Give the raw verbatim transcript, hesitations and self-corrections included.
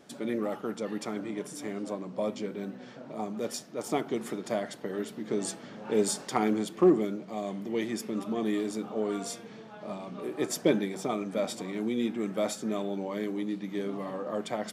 spinning records every time he gets his hands on a budget, and um, that's that's not good for the taxpayers because, as time has proven, um, the way he spends money isn't always um, it's spending, it's not investing, and we need to invest in Illinois, and we need to give our, our taxpayers